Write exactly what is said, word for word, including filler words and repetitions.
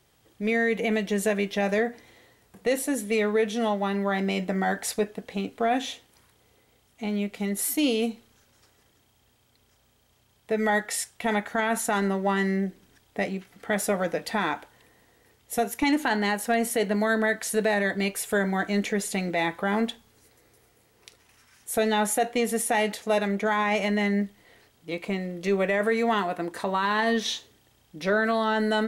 mirrored images of each other. This is the original one where I made the marks with the paintbrush, and you can see the marks come across on the one that you press over the top. So it's kind of fun. That's why I say the more marks the better. It makes for a more interesting background. So now set these aside to let them dry, and then you can do whatever you want with them. Collage, journal on them.